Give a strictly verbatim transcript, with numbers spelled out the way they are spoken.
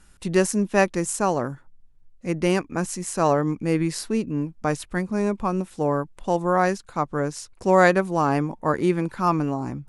To disinfect a cellar. A damp, messy cellar may be sweetened by sprinkling upon the floor pulverized copperas, chloride of lime, or even common lime.